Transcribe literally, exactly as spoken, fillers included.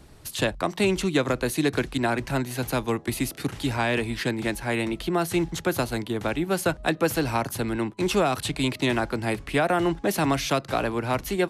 չէ, կամ թե ինչու Եվրատեսիլը կրկին առիթ հանդիսացավ, որպեսզի սփյուռքի հայերը հիշեն իրենց հայրենիքի մասին, ինչպես ասենք Եվա Ռիվասը, այլպես էլ հարց է մնում, ինչու է աղջիկը ինքն իրեն ակնհայտ Փի Ար անում, մեզ համար շատ կարևոր հարցի եւ